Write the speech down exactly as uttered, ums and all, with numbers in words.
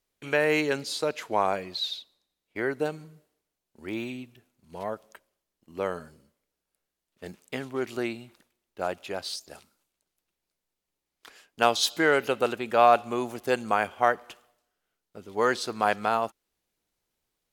we may in such wise hear them, read, mark, learn, and inwardly digest them. Now, Spirit of the living God, move within my heart, of the words of my mouth,